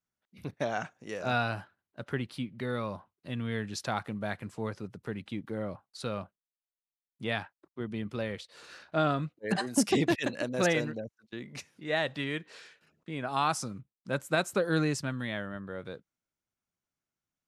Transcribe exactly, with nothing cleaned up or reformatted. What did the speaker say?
Yeah, yeah. uh, a pretty cute girl, and we were just talking back and forth with the pretty cute girl. So, yeah, we're being players. Um, Right, RuneScape and playing MSN messaging. yeah, dude, being awesome. That's that's the earliest memory I remember of it.